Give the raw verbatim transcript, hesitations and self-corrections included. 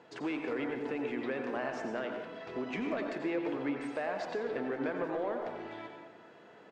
week or even things you read last night. Would you like to be able to read faster and remember more?